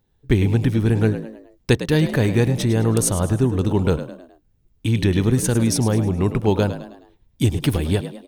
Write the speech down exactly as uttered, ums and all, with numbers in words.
Payment വിവരങ്ങൾ തെറ്റായി കൈകാര്യം ചെയ്യാനുള്ള സാധ്യത ഉള്ളതുകൊണ്ട് ഈ ഡെലിവറി സർവീസുമായി മുന്നോട്ട് പോകാൻ എനിക്ക് വയ്യ.